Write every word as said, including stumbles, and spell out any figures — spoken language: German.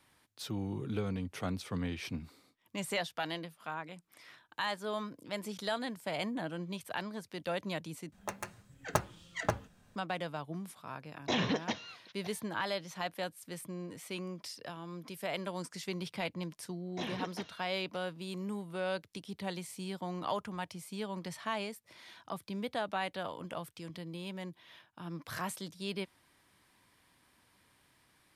zu Learning Transformation? Eine sehr spannende Frage. Also, wenn sich Lernen verändert und nichts anderes bedeuten ja diese... Mal bei der Warum-Frage an. Ja? Wir wissen alle, das Halbwertswissen sinkt, ähm, die Veränderungsgeschwindigkeit nimmt zu. Wir haben so Treiber wie New Work, Digitalisierung, Automatisierung. Das heißt, auf die Mitarbeiter und auf die Unternehmen ähm, prasselt jede